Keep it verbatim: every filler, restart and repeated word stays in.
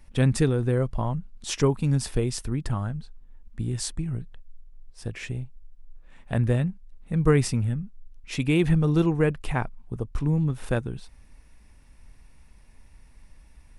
Gentilla thereupon, stroking his face three times, "Be a spirit," said she, and then, embracing him, she gave him a little red cap with a plume of feathers.